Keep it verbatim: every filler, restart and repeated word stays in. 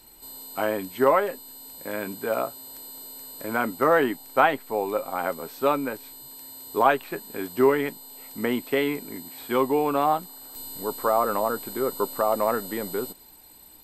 I enjoy it, and uh, and I'm very thankful that I have a son that likes it, is doing it, maintaining it, and still going on. We're proud and honored to do it. We're proud and honored to be in business.